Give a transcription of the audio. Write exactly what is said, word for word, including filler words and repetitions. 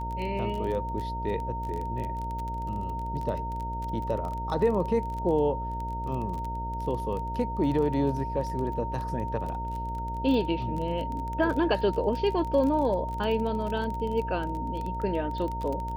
ちゃんと予約して、だってね、うん、みたい聞いたら、あ、でも結構、うん、そうそう、結構いろいろ融通聞かせてくれた、たくさんいたから。いいですね。だなんかちょっとお仕事の合間のランチ時間に行くにはちょっと